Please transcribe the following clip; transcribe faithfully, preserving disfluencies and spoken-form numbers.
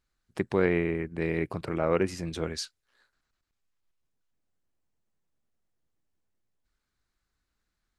tipo de, de controladores y sensores.